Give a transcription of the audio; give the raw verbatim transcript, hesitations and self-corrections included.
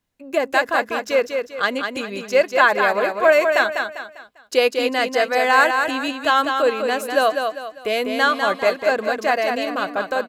घेता खाटीचेर आनी टीव्हीचेर कार्यावळी पळयतां. चॅक इनाच्या वेळार टीव्ही काम करिनासलो तेन्ना हॉटेल कर्मचाऱ्यांनी म्हाका तो